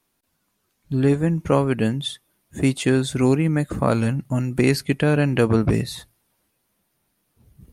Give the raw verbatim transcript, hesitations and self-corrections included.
"Live in Providence" features Rory McFarlane on bass guitar and double bass.